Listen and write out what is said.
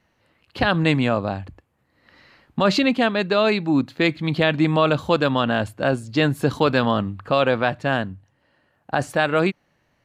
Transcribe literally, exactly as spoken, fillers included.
کم نمی آورد. ماشین کم ادعایی بود، فکر می کردیم مال خودمان است، از جنس خودمان، کار وطن. از طراحی